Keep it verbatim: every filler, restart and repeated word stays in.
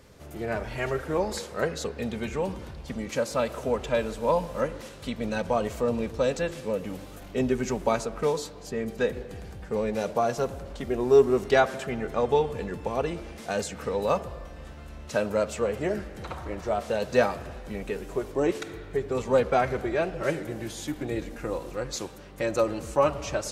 You're gonna have hammer curls, all right? So individual, keeping your chest high, core tight as well, all right? Keeping that body firmly planted. You wanna do individual bicep curls, same thing. Curling that bicep, keeping a little bit of gap between your elbow and your body as you curl up. ten reps right here. You're gonna drop that down. You're gonna get a quick break, pick those right back up again, all right? You're gonna do supinated curls, right? So hands out in front, chest